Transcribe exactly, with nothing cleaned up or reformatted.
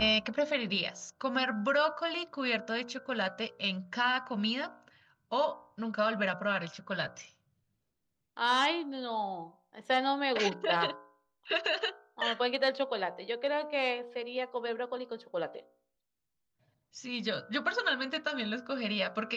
Eh, ¿qué preferirías? ¿Comer brócoli cubierto de chocolate en cada comida o nunca volver a probar el chocolate? Ay, no, esa no me gusta. No me pueden quitar el chocolate. Yo creo que sería comer brócoli con chocolate. Sí, yo, yo personalmente también lo escogería porque